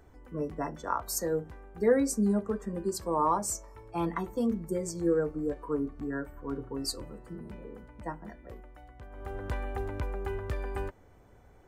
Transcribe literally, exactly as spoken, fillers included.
with that job. So there is new opportunities for us, and I think this year will be a great year for the voiceover community, definitely.